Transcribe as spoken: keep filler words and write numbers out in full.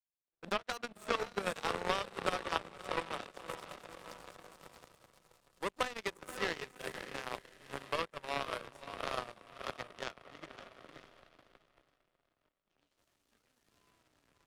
The dog album's so good. I love the dog album so much. We're playing against the serious deck right now, and both of ours. Um, okay, yeah, you can do that.